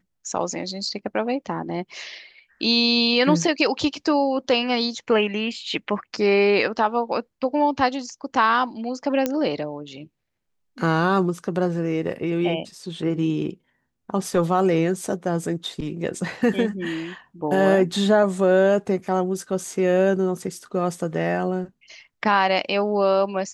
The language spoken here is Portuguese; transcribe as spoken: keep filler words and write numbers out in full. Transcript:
Solzinho a gente tem que aproveitar, né? E eu não sei o que, o que que tu tem aí de playlist, porque eu tava, eu tô com vontade de escutar música brasileira hoje. Ah, música brasileira. Eu ia É. te sugerir Alceu Valença, das antigas. Uhum. Ah, Boa. Djavan, tem aquela música Oceano, não sei se tu gosta dela. Cara, eu amo